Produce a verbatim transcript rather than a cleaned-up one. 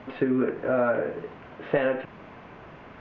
to uh, sanitize.